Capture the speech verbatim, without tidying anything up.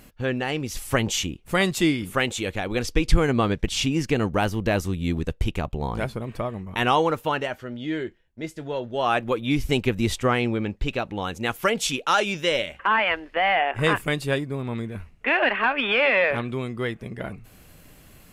Her name is Frenchie. Frenchie. Frenchie, okay. We're going to speak to her in a moment, but she's going to razzle-dazzle you with a pickup line. That's what I'm talking about. And I want to find out from you, Mister Worldwide, what you think of the Australian women pickup lines. Now, Frenchie, are you there? I am there. Hey, I Frenchie, how you doing, mamita? Good, how are you? I'm doing great, thank God.